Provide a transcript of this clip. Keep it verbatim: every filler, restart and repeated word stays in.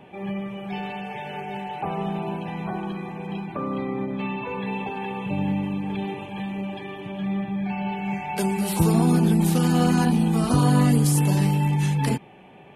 And before